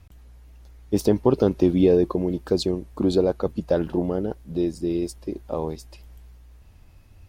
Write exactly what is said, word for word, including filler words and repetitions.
Esta importante vía de comunicación cruza la capital rumana desde este a oeste.